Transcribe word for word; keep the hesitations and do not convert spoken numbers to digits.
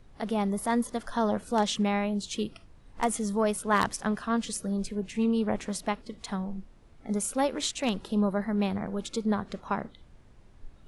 Again the sensitive color flushed Marian's cheek, as his voice lapsed unconsciously into a dreamy retrospective tone, and a slight restraint came over her manner which did not depart.